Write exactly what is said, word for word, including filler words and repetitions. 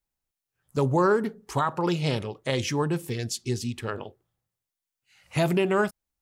The word, properly handled as your defense, is eternal. Heaven and earth